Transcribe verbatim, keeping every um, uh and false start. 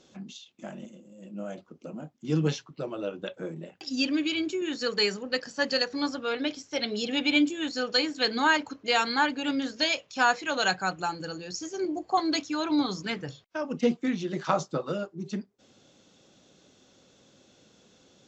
Yani Noel kutlamak. Yılbaşı kutlamaları da öyle. yirmi birinci yüzyıldayız. Burada kısaca lafınızı bölmek isterim. yirmi birinci yüzyıldayız ve Noel kutlayanlar günümüzde kafir olarak adlandırılıyor. Sizin bu konudaki yorumunuz nedir? Ya bu tekfircilik hastalığı bütün